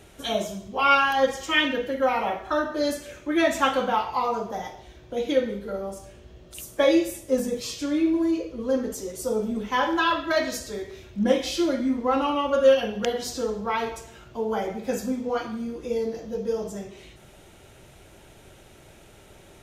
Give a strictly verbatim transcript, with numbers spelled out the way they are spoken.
as wives, trying to figure out our purpose. We're going to talk about all of that. But hear me, girls. Space is extremely limited. So if you have not registered, make sure you run on over there and register right away because we want you in the building.